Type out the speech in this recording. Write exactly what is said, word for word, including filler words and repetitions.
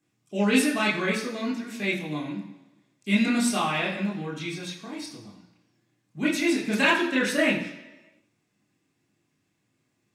Or is it by grace alone, through faith alone, in the Messiah, in the Lord Jesus Christ alone? Which is it? Because that's what they're saying.